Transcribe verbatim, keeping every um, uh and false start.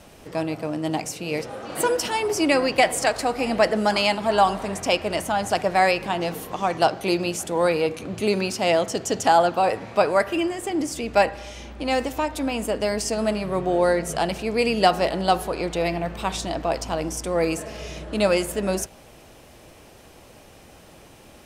We're going to go in the next few years. Sometimes, you know, we get stuck talking about the money and how long things take, and it sounds like a very kind of hard luck, gloomy story, a gloomy tale to, to tell about, about working in this industry. But, you know, the fact remains that there are so many rewards, and if you really love it and love what you're doing and are passionate about telling stories, you know, it's the most